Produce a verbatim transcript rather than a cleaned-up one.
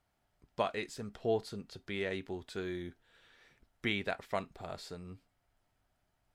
but it's important to be able to be that front person